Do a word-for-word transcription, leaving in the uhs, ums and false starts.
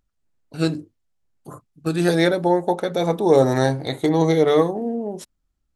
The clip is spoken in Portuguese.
Rio Rio de Janeiro é bom em qualquer data do ano, né? É que no verão.